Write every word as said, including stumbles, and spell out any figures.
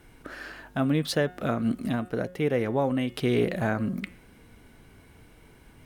منیب صاحب په دا تیره یوه اونۍ کې